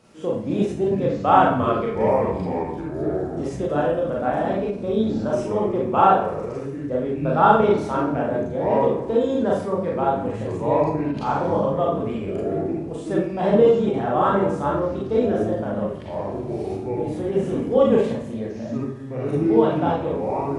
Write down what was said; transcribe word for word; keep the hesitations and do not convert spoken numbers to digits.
एक सौ बीस दिन के बाद माँ के पेट, जिसके बारे में बताया है कि कई नस्लों के बाद जब इब्तदा में इंसान पैदा किया है तो कई नस्लों के बाद वो शख्सियत आदम और हव्वा को दी गई। उससे पहले भी हैवान इंसानों की कई नस्लें पैदा होती हैं। इस वजह से वो जो शख्सियत है वो अल्लाह के